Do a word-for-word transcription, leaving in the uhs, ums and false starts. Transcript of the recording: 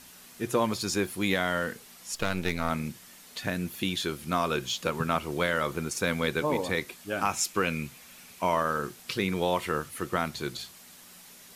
It's almost as if we are standing on ten feet of knowledge that we're not aware of, in the same way that oh, we take yeah. aspirin or clean water for granted.